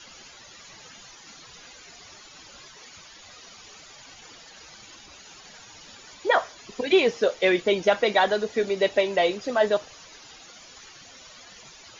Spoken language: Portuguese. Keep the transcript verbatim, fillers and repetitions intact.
Não, por isso, eu entendi a pegada do filme independente, mas eu